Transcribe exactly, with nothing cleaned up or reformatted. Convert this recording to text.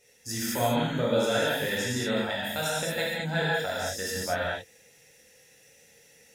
Sie formen über basaltfelsen jedoch einen fast perfekten Halbkreis, dessen Weite